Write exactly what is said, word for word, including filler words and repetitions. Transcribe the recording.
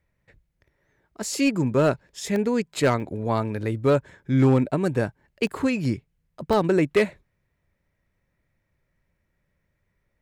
ꯑꯁꯤꯒꯨꯝꯕ ꯁꯦꯟꯗꯣꯏ ꯆꯥꯡ ꯋꯥꯡꯅ ꯂꯩꯕ ꯂꯣꯟ ꯑꯃꯗ ꯑꯩꯈꯣꯏꯒꯤ ꯑꯄꯥꯝꯕ ꯂꯩꯇꯦ!